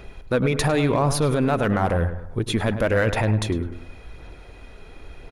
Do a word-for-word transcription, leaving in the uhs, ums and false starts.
Let me tell you also of another matter, which you had better attend to.